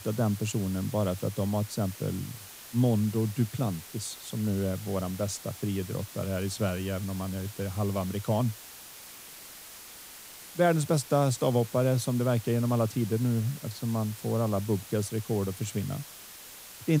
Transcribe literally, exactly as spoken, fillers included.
av den personen bara för att de har till exempel Mondo Duplantis som nu är våran bästa friidrottare här i Sverige, även om han är lite halvamerikan. Världens bästa stavhoppare som det verkar genom alla tider nu, eftersom man får alla Bubkas rekord att försvinna. Det är